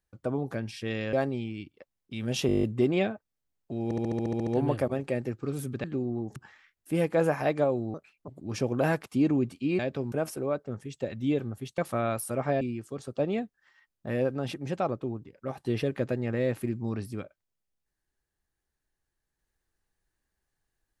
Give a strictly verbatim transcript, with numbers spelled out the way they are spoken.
مرتبه ما كانش يعني يمشي الدنيا، وهم تمام. كمان كانت البروسيس بتاعته فيها كذا حاجة و... وشغلها كتير وتقيل بتاعتهم، في نفس الوقت مفيش تقدير مفيش تف... فالصراحة يعني فرصة تانية. آه، انا ش- مشيت على طول يعني. رحت شركة تانية اللي هي فيليب موريس دي بقى.